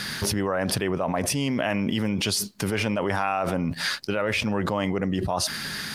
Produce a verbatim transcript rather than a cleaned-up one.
to be where I am today without my team, and even just the vision that we have and the direction we're going wouldn't be possible